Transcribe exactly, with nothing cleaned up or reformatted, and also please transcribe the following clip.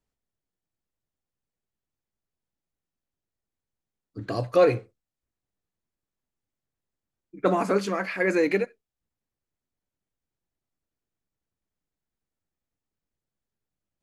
انت عبقري. انت ما حصلش معاك حاجه زي كده؟